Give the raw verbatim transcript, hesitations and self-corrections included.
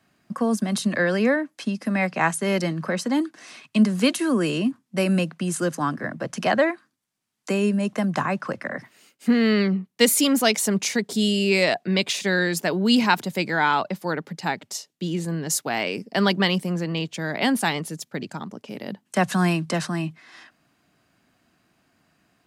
chemicals mentioned earlier, p-coumaric acid and quercetin, individually, they make bees live longer, but together, they make them die quicker. Hmm. This seems like some tricky mixtures that we have to figure out if we're to protect bees in this way. And like many things in nature and science, it's pretty complicated. Definitely, definitely.